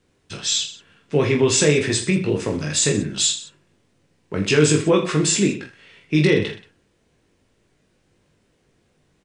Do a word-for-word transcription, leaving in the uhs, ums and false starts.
us, for he will save his people from their sins. When Joseph woke from sleep, he did